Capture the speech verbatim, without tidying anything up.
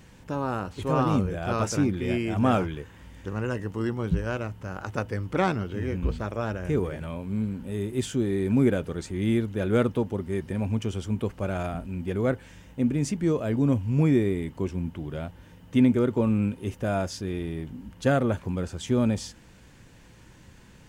Estaba suave, estaba linda, estaba apacible, amable. De manera que pudimos llegar hasta hasta temprano, llegué, mm. cosa rara. Qué bueno, eh, es eh, muy grato recibir de Alberto porque tenemos muchos asuntos para dialogar. En principio, algunos muy de coyuntura, tienen que ver con estas eh, charlas, conversaciones